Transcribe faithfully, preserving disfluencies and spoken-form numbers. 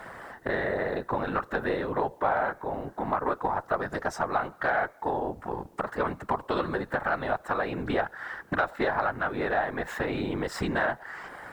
eh, con el norte de Europa, con, con Marruecos a través de Casablanca, con, por, prácticamente por todo el Mediterráneo hasta la India, gracias a las navieras M C I y Messina.